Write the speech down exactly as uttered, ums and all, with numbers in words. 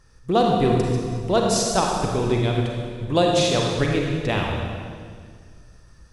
Blood buildeth, blood stop the building of it, blood shall bring it down.